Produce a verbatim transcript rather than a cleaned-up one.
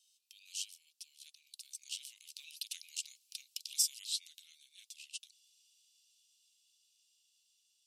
Bo na żywo to wiadomo, to jest na żywo, a w domu to tak można tam podrasować nagranie, nie? Troszeczkę.